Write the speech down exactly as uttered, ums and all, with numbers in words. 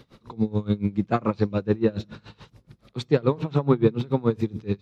como en guitarras, en baterías. Hostia, lo hemos pasado muy bien, no sé cómo decirte.